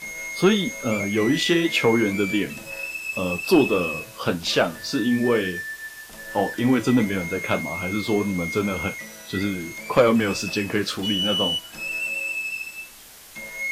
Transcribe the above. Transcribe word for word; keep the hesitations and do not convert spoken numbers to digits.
所以呃，有一些球员的脸，呃，做得很像，是因为哦，因为真的没有人在看吗？还是说你们真的很就是快要没有时间可以处理那种